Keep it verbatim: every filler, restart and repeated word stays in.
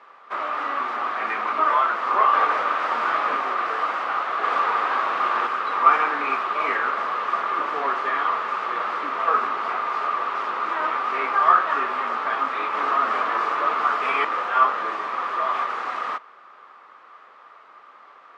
And then when you're on a drum, right underneath here, two floors down, there's two curtains. They arches in the foundation on it. Stand out with